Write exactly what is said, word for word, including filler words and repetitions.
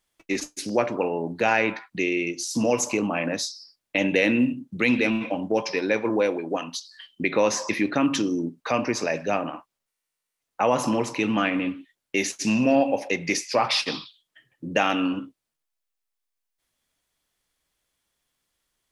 is what will guide the small scale miners and then bring them on board to the level where we want. Because if you come to countries like Ghana, our small scale mining is more of a distraction than